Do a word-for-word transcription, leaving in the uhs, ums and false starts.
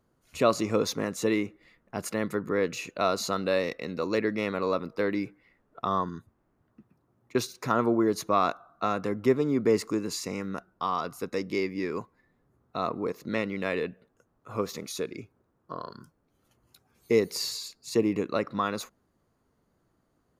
Chelsea hosts Man City at Stamford Bridge uh, Sunday in the later game at eleven thirty. Um, just kind of a weird spot. Uh, they're giving you basically the same odds that they gave you uh, with Man United hosting City. Um, it's City to like minus